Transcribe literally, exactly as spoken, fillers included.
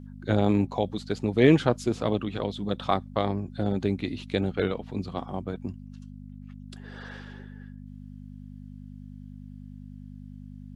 ähm, Korpus des Novellenschatzes, aber durchaus übertragbar, äh, denke ich, generell auf unsere Arbeiten.